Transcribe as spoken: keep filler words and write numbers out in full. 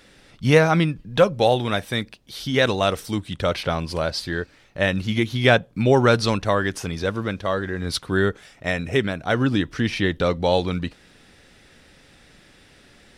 Yeah, I mean, Doug Baldwin, I think he had a lot of fluky touchdowns last year, and he he got more red zone targets than he's ever been targeted in his career. And, hey, man, I really appreciate Doug Baldwin because